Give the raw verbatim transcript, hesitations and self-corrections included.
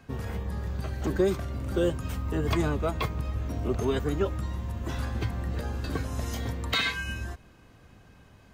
Ok, entonces, ustedes se fijan acá lo que voy a hacer yo.